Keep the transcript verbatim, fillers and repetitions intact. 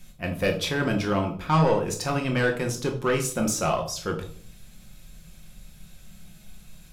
And Fed Chairman Jerome Powell is telling Americans to brace themselves for